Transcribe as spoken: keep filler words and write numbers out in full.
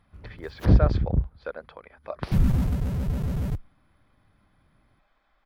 If he is successful, said Antonia thoughtfully.